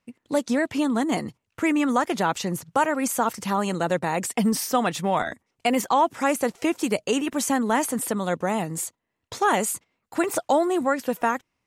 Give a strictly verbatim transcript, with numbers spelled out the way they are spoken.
Like European linen, premium luggage options, buttery soft Italian leather bags, and so much more. And is all priced at fifty to eighty percent less than similar brands. Plus, Quince only works with factories.